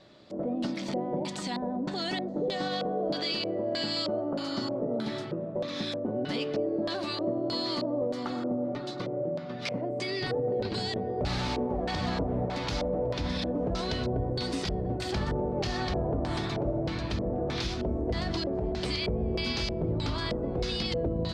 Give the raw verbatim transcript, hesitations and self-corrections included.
Time would show that you making the rules, 'cause you're nothing but love. So it wasn't to the fire. You said what you did, it wasn't you.